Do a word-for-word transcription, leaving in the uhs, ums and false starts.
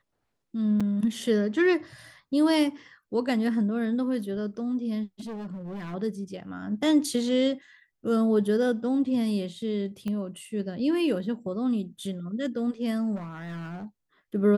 嗯，是的，就是因为我感觉很多人都会觉得冬天是个很无聊的季节嘛，但其实，嗯，我觉得冬天也是挺有趣的，因为有些活动你只能在冬天玩儿啊。